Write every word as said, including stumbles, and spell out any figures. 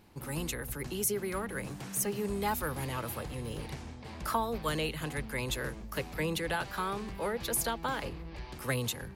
Grainger for easy reordering, so you never run out of what you need. Call one eight hundred Grainger, click Grainger dot com, or just stop by. Grainger,